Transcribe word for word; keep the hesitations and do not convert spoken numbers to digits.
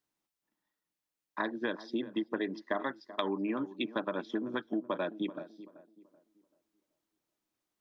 Ha exercit diferents càrrecs a unions i federacions de cooperatives.